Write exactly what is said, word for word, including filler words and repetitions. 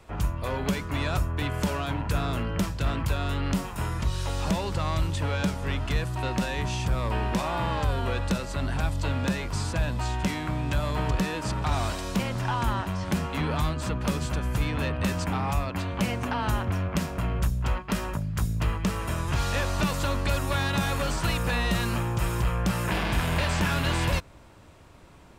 Oh, wake me up before I'm done, done, done. Hold on to every gift that they show. Oh, it doesn't have to make sense, you know it's art. It's art. You aren't supposed to feel it, it's art. It's art. It felt so good when I was sleeping. It sounded sweet.